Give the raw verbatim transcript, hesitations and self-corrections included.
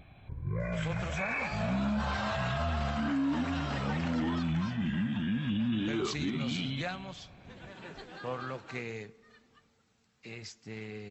¿Otros años? Pero si nos guiamos por lo que este